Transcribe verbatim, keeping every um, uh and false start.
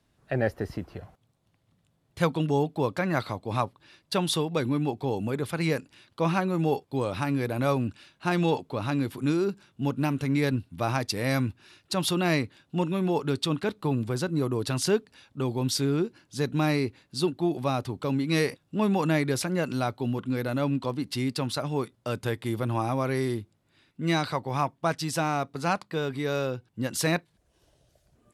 en este sitio. Theo công bố của các nhà khảo cổ học, trong số bảy ngôi mộ cổ mới được phát hiện, có hai ngôi mộ của hai người đàn ông, hai mộ của hai người phụ nữ, một nam thanh niên và hai trẻ em. Trong số này, một ngôi mộ được chôn cất cùng với rất nhiều đồ trang sức, đồ gốm sứ, dệt may, dụng cụ và thủ công mỹ nghệ. Ngôi mộ này được xác nhận là của một người đàn ông có vị trí trong xã hội ở thời kỳ văn hóa Wari. Nhà khảo cổ học Patricia Pazatkergier nhận xét.